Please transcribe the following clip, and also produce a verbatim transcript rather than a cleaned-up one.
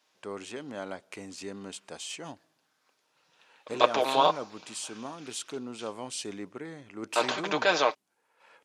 quatorzième et à la quinzième station. Elle Pas est pour enfin moi. l'aboutissement de ce que nous avons célébré, le Un truc de triduum. quinze ans.